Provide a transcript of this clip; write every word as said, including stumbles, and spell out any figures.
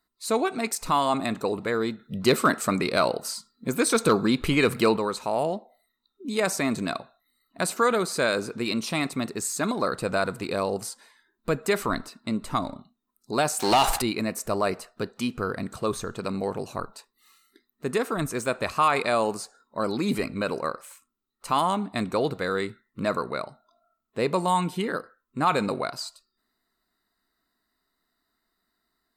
So what makes Tom and Goldberry different from the elves? Is this just a repeat of Gildor's Hall? Yes and no. As Frodo says, the enchantment is similar to that of the elves, but different in tone. Less lofty in its delight, but deeper and closer to the mortal heart. The difference is that the High Elves are leaving Middle-earth. Tom and Goldberry never will. They belong here, not in the West.